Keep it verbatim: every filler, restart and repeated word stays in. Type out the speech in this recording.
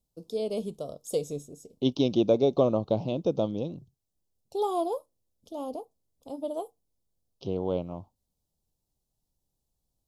tú quieres y todo. Sí, sí, sí, sí. Y quien quita que conozca gente también. Claro, claro, es verdad. Qué bueno.